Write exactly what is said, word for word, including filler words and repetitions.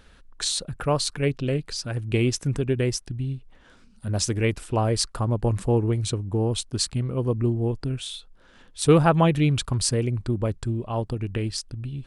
across great lakes I have gazed into the days to be, and as the great flies come upon four wings of ghost to skim over blue waters, so have my dreams come sailing two by two out of the days to be.